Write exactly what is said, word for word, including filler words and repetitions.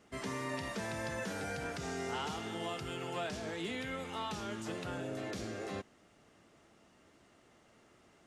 I'm wondering where you are tonight.